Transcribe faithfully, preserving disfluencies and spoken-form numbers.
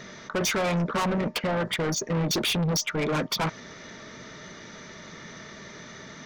portraying prominent characters in Egyptian history like Tafkent.